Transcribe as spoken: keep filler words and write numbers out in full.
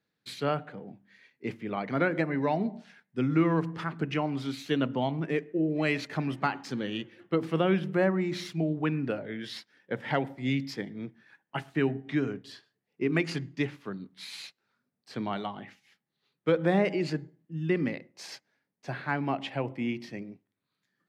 circle, if you like. And I don't get me wrong, the lure of Papa John's Cinnabon, it always comes back to me. But for those very small windows of healthy eating, I feel good. It makes a difference to my life. But there is a limit to how much healthy eating